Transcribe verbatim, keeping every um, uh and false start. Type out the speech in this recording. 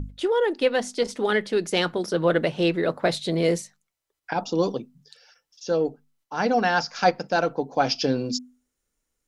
Do you want to give us just one or two examples of what a behavioral question is? Absolutely. So I don't ask hypothetical questions